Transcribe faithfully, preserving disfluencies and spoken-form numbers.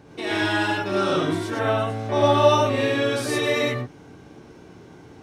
Anthems, drums, all music.